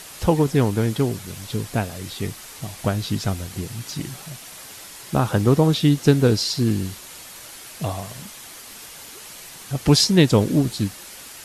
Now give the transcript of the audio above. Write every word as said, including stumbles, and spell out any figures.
透过这种东西就我们就带来一些、哦、关系上的连接、哦、那很多东西真的是呃不是那种物质